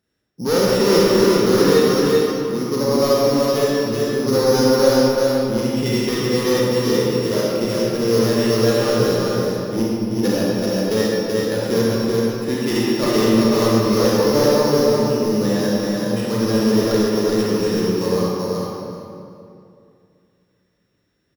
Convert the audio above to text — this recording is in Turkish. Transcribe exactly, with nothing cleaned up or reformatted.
Bu şey böyle uygulamalardan işte uygulamalardan yeni keşfetmeye keşfetmeye Türkiye'yi tam elinde falan diyor. Orada yani hoşuma giden böyle ayıplamaya çalışıyorum falan falan.